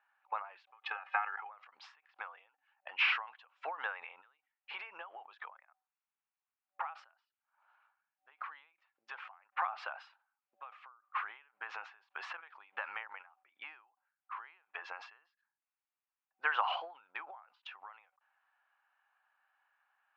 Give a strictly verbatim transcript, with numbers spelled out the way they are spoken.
When I spoke to that founder who went from six million and shrunk to four million annually, he didn't know what was going on. Process. They create defined process. But for creative businesses specifically that may or may not be you, creative businesses, there's a whole nuance to running a